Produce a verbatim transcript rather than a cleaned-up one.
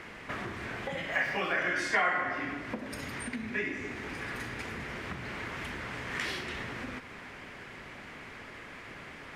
I suppose I could start with you. Please.